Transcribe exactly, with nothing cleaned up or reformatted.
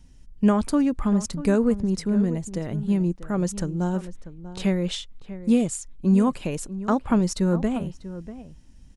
Not till you promise to go with me to a minister and hear me promise to love, cherish. Yes, in your case, I'll promise to obey.